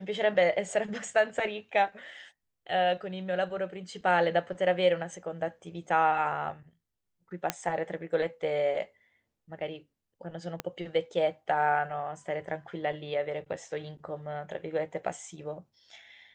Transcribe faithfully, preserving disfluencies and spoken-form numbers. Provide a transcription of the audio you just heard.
Mi piacerebbe essere abbastanza ricca, ehm, con il mio lavoro principale da poter avere una seconda attività in cui passare, tra virgolette, magari quando sono un po' più vecchietta, no, stare tranquilla lì, avere questo income, tra virgolette, "passivo".